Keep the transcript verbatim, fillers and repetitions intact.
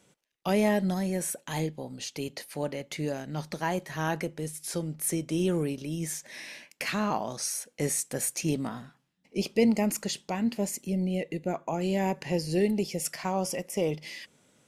Euer neues Album steht vor der Tür, noch drei Tage bis zum C D-Release. Chaos ist das Thema. Ich bin ganz gespannt, was ihr mir über euer persönliches Chaos erzählt.